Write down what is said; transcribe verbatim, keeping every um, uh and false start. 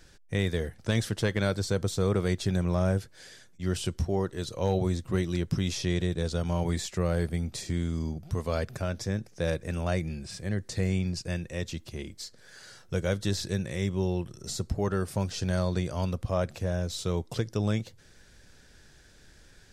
Hey there. Thanks for checking out this episode of H and M Live. Your support is always greatly appreciated, as I'm always striving to provide content that enlightens, entertains, and educates. Look, I've just enabled supporter functionality on the podcast, so click the link